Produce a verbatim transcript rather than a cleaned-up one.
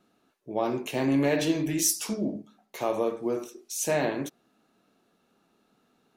One can imagine these too, covered with sand.